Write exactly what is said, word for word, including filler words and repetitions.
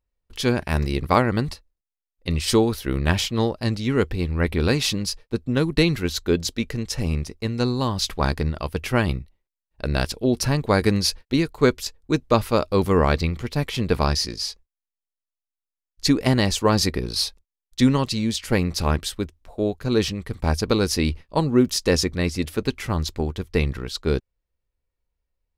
and the environment, ensure through national and European regulations that no dangerous goods be contained in the last wagon of a train, and that all tank wagons be equipped with buffer overriding protection devices. To N S Reisigers, do not use train types with poor collision compatibility on routes designated for the transport of dangerous goods.